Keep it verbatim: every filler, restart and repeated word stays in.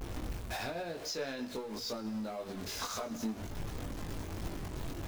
Ha-tt-an tuḍsa-nneɣ deg texxamt.